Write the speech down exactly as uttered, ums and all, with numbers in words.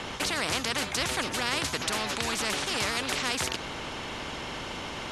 And at a different rate, the dog boys are here in case...